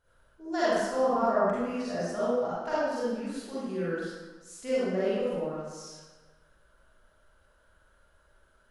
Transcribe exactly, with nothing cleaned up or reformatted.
Let us go about our duties as though a thousand useful years still lay before us.